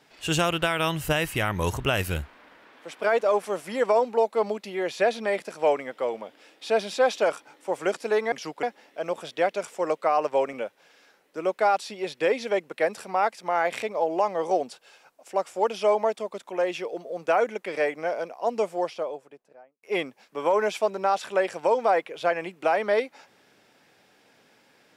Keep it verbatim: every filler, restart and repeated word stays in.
Ze zouden daar dan vijf jaar mogen blijven. Verspreid over vier woonblokken moeten hier zesennegentig woningen komen. zesenzestig voor vluchtelingen zoeken en nog eens dertig voor lokale woningen. De locatie is deze week bekendgemaakt, maar hij ging al langer rond. Vlak voor de zomer trok het college om onduidelijke redenen een ander voorstel over dit terrein in. Bewoners van de naastgelegen woonwijk zijn er niet blij mee.